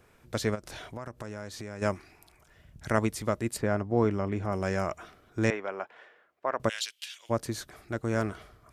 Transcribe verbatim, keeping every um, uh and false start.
Pesivät varpajaisia ja ravitsivat itseään voilla, lihalla ja leivällä. Varpajaiset ovat siis näköjään